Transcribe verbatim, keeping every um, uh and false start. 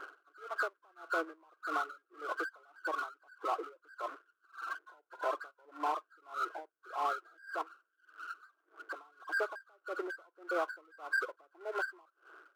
Viime kertaa toimin markkinoinnin yliopistolähtökoulutuksessa ja yliopiston kauppakorkeakoulun markkinoinnin oppiaineessa. Tämän asiakaskäyttäytymisen opintojakson lisäksi opetan muun muassa